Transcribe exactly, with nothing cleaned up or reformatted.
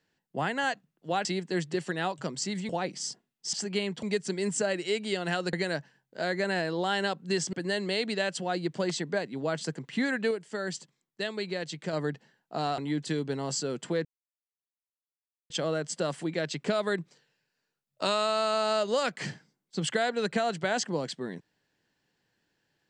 Why not watch, see if there's different outcomes? See if you twice. See the game, get some inside Iggy on how they're gonna are gonna line up this, and then maybe that's why you place your bet. You watch the computer do it first, then we got you covered uh, on YouTube and also Twitch, all that stuff. We got you covered. Uh, look, subscribe to the College Basketball Experience.